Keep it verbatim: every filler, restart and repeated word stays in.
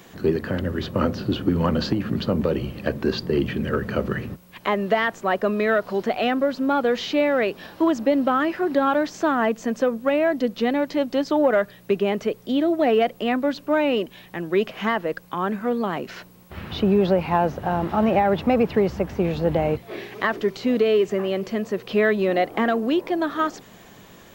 The kind of responses we want to see from somebody at this stage in their recovery. And that's like a miracle to Amber's mother, Sherry, who has been by her daughter's side since a rare degenerative disorder began to eat away at Amber's brain and wreak havoc on her life. She usually has, um, on the average, maybe three to six seizures a day. After two days in the intensive care unit and a week in the hospital,